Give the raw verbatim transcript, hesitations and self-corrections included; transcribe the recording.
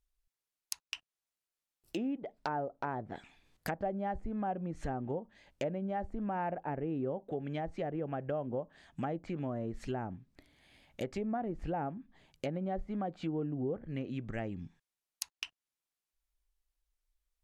Eid al-Adha kata nyasi mar misango en nyasi mar ariyo kuom nyasi ariyo madongo ma itimo e Islam. E tim mar Islam en nyasi machiwo luor ne Ibrahim.